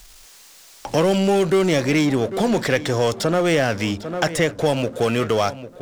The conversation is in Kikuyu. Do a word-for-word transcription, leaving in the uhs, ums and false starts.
Oro mundu ni agirirwo kwamukira kihoto na wiyathi atekwamukwo ni undu wa